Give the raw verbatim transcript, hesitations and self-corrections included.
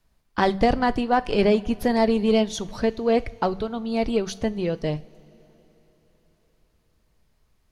Alternatibak eraikitzen ari diren subjektuek autonomiari eusten diote.